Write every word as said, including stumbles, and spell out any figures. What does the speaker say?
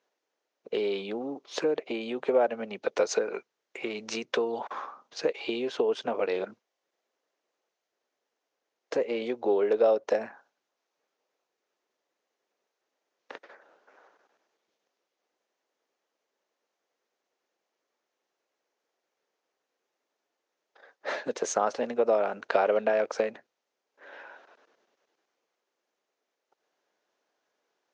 AU sir, AU के बारे में नहीं पता सर। एजी तो सर एयू सोचना पड़ेगा सर। एयू गोल्ड का होता है। अच्छा, सांस लेने के दौरान कार्बन डाइऑक्साइड।